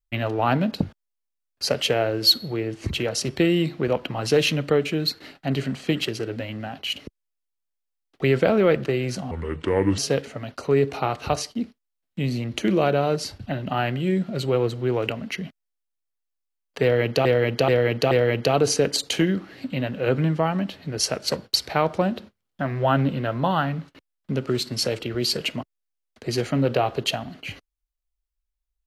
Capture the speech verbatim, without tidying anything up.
in alignment, such as with G R C P, with optimization approaches, and different features that are being matched. We evaluate these on a data set from a ClearPath Husky using two LiDARs and an I M U, as well as wheel odometry. There are, there, are, there, are, there are data sets, two in an urban environment in the SatSops power plant, and one in a mine in the Bruceton Safety Research Mine. These are from the DARPA Challenge.